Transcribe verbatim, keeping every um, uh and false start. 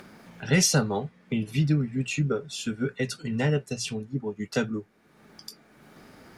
Récemment, une vidéo YouTube se veut être une adaptation libre du tableau.